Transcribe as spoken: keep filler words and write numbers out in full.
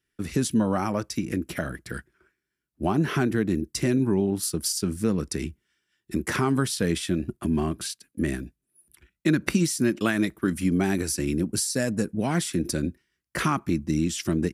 of his morality and character, one hundred ten rules of civility in conversation amongst men. In a piece in Atlantic Review magazine, it was said that Washington copied these from the